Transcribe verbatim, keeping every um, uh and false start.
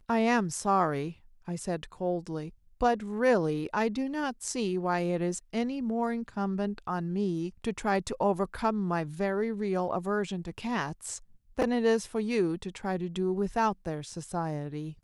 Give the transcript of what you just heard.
"I am sorry," I said coldly, "but really I do not see why it is any more incumbent on me to try to overcome my very real aversion to cats than it is for you to try to do without their society."